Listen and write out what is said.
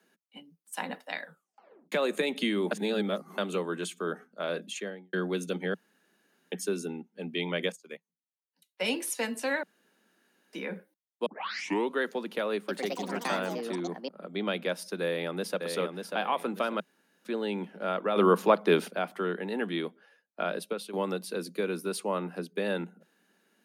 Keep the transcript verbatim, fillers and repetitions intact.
and sign up there. Kelly, thank you. Neely Memsover, just for uh, sharing your wisdom here and, and being my guest today. Thanks, Spencer. See you. Well, so grateful to Kelly for taking her time to uh, be my guest today on this episode. On this I often find myself feeling uh, rather reflective after an interview, uh, especially one that's as good as this one has been.